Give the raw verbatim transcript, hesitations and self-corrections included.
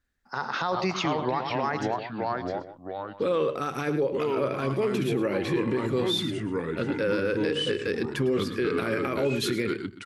Uh, how did you how write, did you write, write, write, write it? Write well, I, I, well, I wanted to write it because uh, uh, towards uh, I obviously get